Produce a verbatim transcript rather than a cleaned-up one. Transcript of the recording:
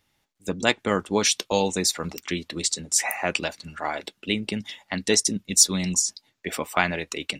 The blackbird watched all this from the tree, twisting its head left and right, blinking and testing its wings, before finally taking